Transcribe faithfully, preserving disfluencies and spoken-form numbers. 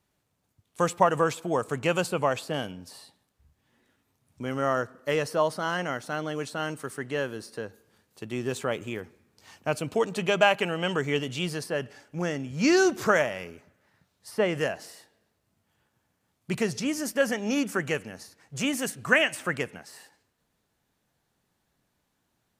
First part of verse four, forgive us of our sins. Remember our A S L sign, our sign language sign for forgive is to, to do this right here. Now it's important to go back and remember here that Jesus said, when you pray, say this. Because Jesus doesn't need forgiveness. Jesus grants forgiveness.